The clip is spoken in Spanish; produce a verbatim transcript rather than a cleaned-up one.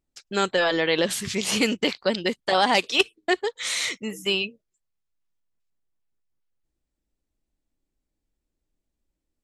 No te valoré lo suficiente cuando estabas aquí. Sí.